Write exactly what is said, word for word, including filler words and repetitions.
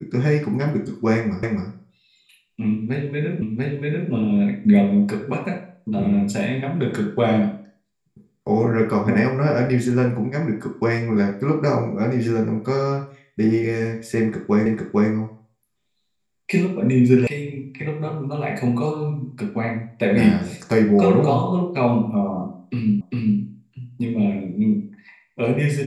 Tôi thấy cũng ngắm được cực quang mà mà Ừ, mấy mấy nước mấy mấy nước mà gần cực Bắc á là ừ. sẽ ngắm được cực quang. Ủa rồi còn hồi nãy ông nói ở New Zealand cũng ngắm được cực quang, là cái lúc đó ông ở New Zealand ông có đi ờ, xem cực quang cực quang không? Cái lúc ở New Zealand cái cái lúc đó nó lại không có cực quang, tại vì À tùy có mùa lúc đúng có không? có lúc không. Ờ, ừ, ừ. Nhưng mà ừ, ở New Zealand